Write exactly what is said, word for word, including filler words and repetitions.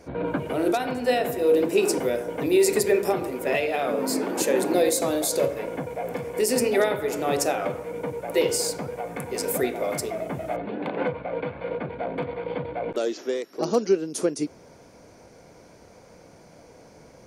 On an abandoned airfield in Peterborough, the music has been pumping for eight hours and shows no sign of stopping. This isn't your average night out. This is a free party. Those vehicles. one hundred twenty